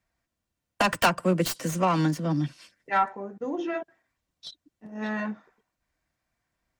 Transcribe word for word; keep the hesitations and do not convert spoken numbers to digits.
Так, так, вибачте, з вами, з вами. Дякую дуже. Е,